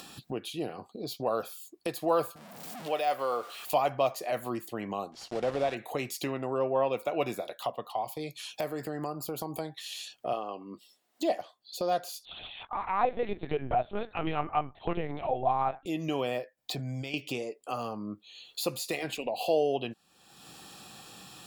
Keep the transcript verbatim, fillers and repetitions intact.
which, you know, is worth, it's worth whatever, five bucks every three months, whatever that equates to in the real world. If that, what is that, a cup of coffee every three months or something? Um, yeah. So that's, I think it's a good investment. I mean, I'm, I'm putting a lot into it to make it um, substantial to hold and